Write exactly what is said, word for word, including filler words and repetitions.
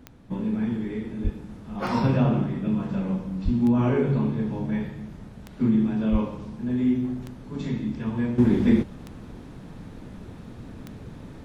ဒီမိုင်းတွေအားဆက်ကြလို့ဒီတော့မှကျတော့ဒီဘူအားရဲ့အကောင့်တွေပေါ်မဲ့သူဒီမှာကျတော့နည်းနည်းလေးခုချိန်ဒီပြောင်းလဲမှုတွေသိ